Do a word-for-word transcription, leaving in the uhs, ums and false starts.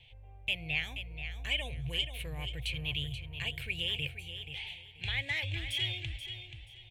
And now, and now I don't wait for opportunity. I create it. My night routine